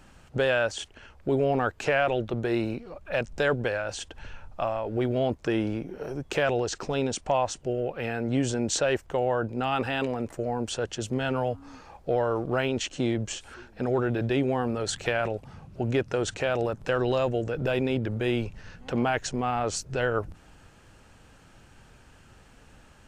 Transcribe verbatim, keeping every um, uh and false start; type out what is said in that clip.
best. We want our cattle to be at their best. Uh, we want the, the cattle as clean as possible, and using safeguard non-handling forms such as mineral or range cubes in order to deworm those cattle will get those cattle at their level that they need to be to maximize their